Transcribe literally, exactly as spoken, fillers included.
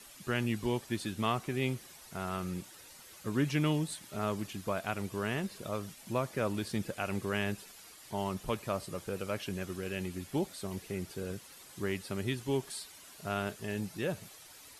brand new book. This is Marketing. Um, Originals, uh, which is by Adam Grant. I like uh, listening to Adam Grant on podcasts that I've heard. I've actually never read any of his books, so I'm keen to read some of his books. Uh, and yeah,